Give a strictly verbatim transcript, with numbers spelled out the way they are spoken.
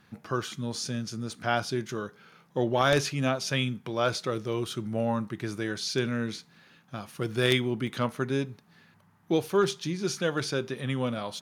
personal sins in this passage, or or why is he not saying, blessed are those who mourn because they are sinners, uh, for they will be comforted? Well, first, Jesus never said to anyone else,